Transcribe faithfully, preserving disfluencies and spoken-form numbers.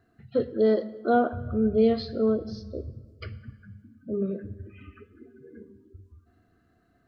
put the that on there, so it's like a minute.